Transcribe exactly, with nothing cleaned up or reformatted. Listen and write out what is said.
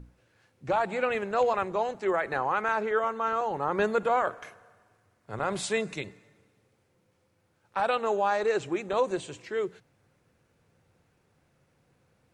God, you don't even know what I'm going through right now. I'm out here on my own. I'm in the dark, and I'm sinking. I don't know why it is. We know this is true.